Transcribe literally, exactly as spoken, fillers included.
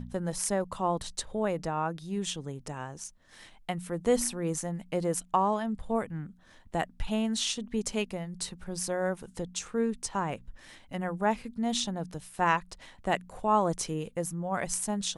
than the so-called toy dog usually does, and for this reason it is all important that pains should be taken to preserve the true type in a recognition of the fact that quality is more essential